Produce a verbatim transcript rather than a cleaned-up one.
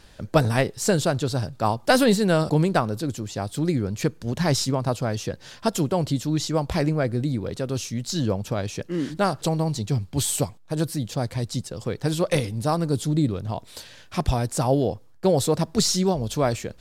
本来胜算就是很高，但是问题是呢，国民党的这个主席啊朱立伦却不太希望他出来选，他主动提出希望派另外一个立委叫做徐志荣出来选。嗯，那钟东锦就很不爽，他就自己出来开记者会，他就说：“哎、欸，你知道那个朱立伦哈，他跑来找我。”跟我说他不希望我出来选，